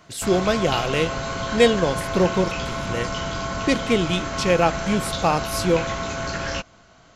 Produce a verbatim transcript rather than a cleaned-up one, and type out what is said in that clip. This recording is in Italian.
il suo maiale nel nostro cortile, perché lì c'era più spazio.